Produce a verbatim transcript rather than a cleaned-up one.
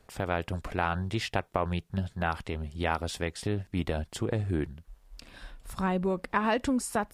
Stadtverwaltung planen, die Stadtbaumieten nach dem Jahreswechsel wieder zu erhöhen. Freiburg: Erhaltungssatz